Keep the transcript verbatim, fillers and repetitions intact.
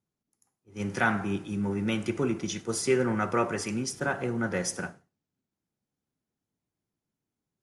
Ed entrambi i movimenti politici possiedono una propria sinistra e una destra.